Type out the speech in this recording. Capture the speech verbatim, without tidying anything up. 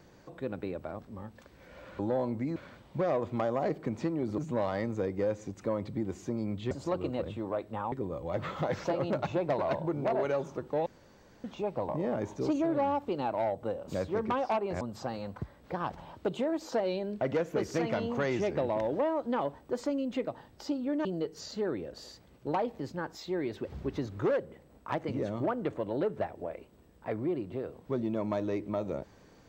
Going to be about, Mark? Along these, well, if my life continues these lines, I guess it's going to be the singing gigolo. Just looking at you right now. Gigolo. I, I singing gigolo. I wouldn't know what, what else to call it. Gigolo. Yeah, I still See, sing. You're laughing at all this. I you're my audience is saying, God, but you're saying I guess they the think I'm crazy. Gigolo. Well, no, the singing gigolo. See, you're not taking it serious. Life is not serious, which is good. I think yeah. it's wonderful to live that way. I really do. Well, you know, my late mother